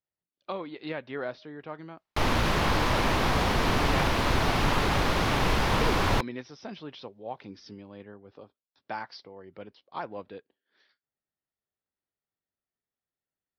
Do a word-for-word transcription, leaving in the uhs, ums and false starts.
Oh yeah, yeah, Dear Esther, you're talking about? Yeah. It's pretty cool. I mean, it's essentially just a walking simulator with a backstory, but it's I loved it.